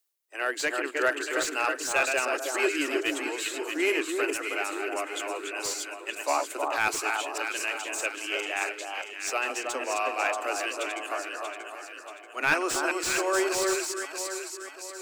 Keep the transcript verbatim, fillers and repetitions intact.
And our executive director, Chris Knopp, sat down with three of the individuals who created Friends of the Boundary Waters Wilderness and fought for the passage of the nineteen seventy-eight Act, signed into law by President Jimmy Carter. When I listen to these stories,